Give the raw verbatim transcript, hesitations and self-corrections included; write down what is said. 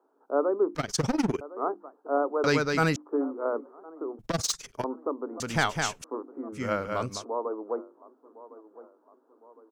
Uh, they moved back to Hollywood, right? Uh, where, where they managed to um, sort of busk on somebody's couch, couch for a few, few uh, months while they were waiting.